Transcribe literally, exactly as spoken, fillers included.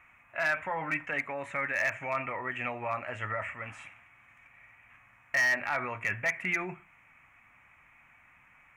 Uh, probably take also the F one, the original one, as a reference. And I will get back to you.